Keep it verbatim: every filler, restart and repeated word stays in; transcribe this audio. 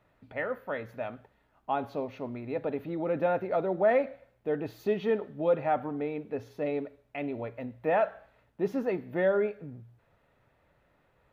paraphrase them on social media. But if he would have done it the other way, their decision would have remained the same anyway. And that this is a very